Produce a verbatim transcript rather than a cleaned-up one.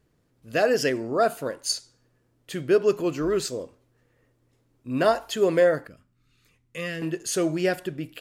That is a reference to biblical Jerusalem, not to America. And so we have to be